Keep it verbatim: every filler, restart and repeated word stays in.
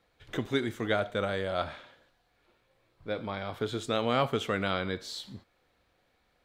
Completely forgot that I, uh, that my office is not my office right now, and it's